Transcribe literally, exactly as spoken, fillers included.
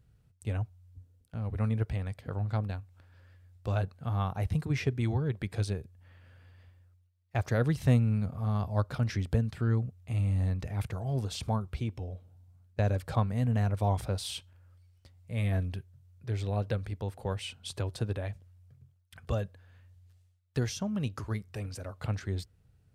You know, uh, we don't need to panic. Everyone calm down. But uh, I think we should be worried because it, after everything uh, our country's been through, and after all the smart people that have come in and out of office, and there's a lot of dumb people, of course, still to the day, but there's so many great things that our country has